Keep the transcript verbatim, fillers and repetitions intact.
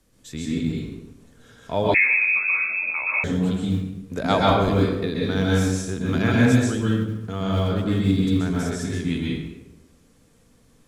See, always keep the output at minus, minus three, uh, three dB to minus six dB.